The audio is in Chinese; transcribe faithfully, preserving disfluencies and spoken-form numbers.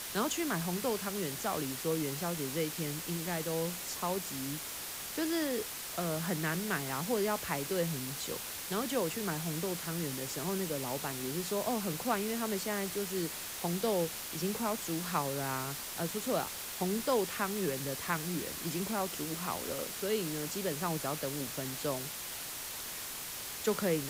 然后去买红豆汤圆，照理说元宵节这一天应该都超级就是呃很难买啊，或者要排队很久。然后就我去买红豆汤圆的时候，那个老板也是说哦很快，因为他们现在就是红豆已经快要煮好了啊，呃说错了，红豆汤圆的汤圆已经快要煮好了，所以呢基本上我只要等五分钟就可以